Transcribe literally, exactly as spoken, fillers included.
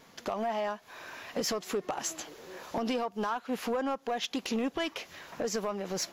gegangen heuer. Es hat viel gepasst. Und ich habe nach wie vor noch ein paar Stückchen übrig, also wenn wir was